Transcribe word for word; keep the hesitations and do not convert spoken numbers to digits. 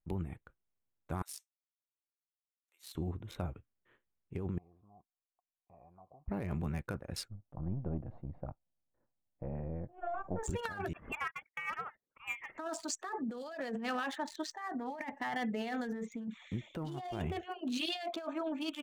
boneca. Então, assim, absurdo, sabe? Eu mesmo é, não compraria uma boneca dessa. Tô nem doido assim, sabe? É. Nossa senhora! São assustadoras, né? Eu acho assustadora a cara delas, assim. Então, e rapaz, aí teve um dia que eu vi um vídeo